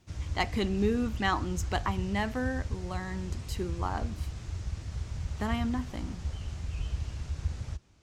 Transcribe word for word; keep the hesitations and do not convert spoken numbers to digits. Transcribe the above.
that could move mountains, but I never learned to love, then I am nothing.